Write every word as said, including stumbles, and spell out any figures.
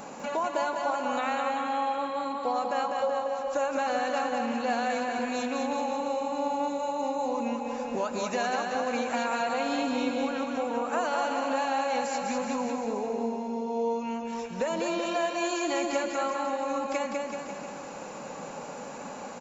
طبقا عن طبق فما لهم لا يؤمنون وإذا قرئ عليهم القرآن لا يسجدون بل الذين كفروا